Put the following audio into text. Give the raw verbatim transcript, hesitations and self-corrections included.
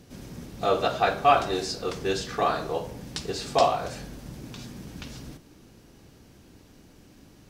Uh, the hypotenuse of this triangle is five.